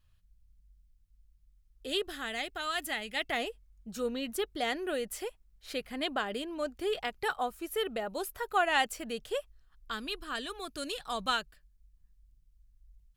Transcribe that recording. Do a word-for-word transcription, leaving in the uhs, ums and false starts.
এই ভাড়ায় পাওয়া জায়গাটায় জমির যে প্ল্যান রয়েছে সেখানে বাড়ির মধ্যেই একটা অফিসের ব্যবস্থা করা আছে দেখে আমি ভালো মতনই অবাক!